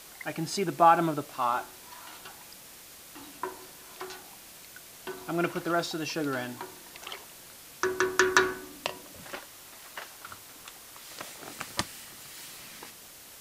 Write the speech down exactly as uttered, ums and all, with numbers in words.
I can see the bottom of the pot. I'm going to put the rest of the sugar in.